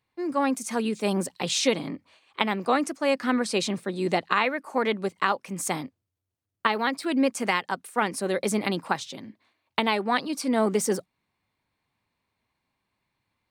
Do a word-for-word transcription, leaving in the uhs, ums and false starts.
I'm going to tell you things I shouldn't, and I'm going to play a conversation for you that I recorded without consent. I want to admit to that up front so there isn't any question. And I want you to know this is